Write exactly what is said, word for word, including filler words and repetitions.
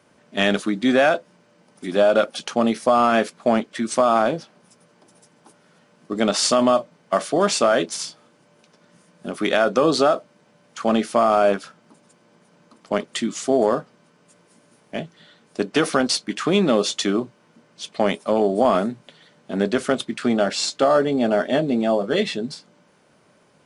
And if we do that, we'd add up to twenty-five point two five. We're going to sum up our four sites, and if we add those up, twenty-five point two four. Okay. The difference between those two is zero point zero one, and the difference between our starting and our ending elevations